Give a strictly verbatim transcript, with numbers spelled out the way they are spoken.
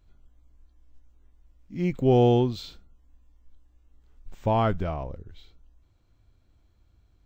equals five dollars.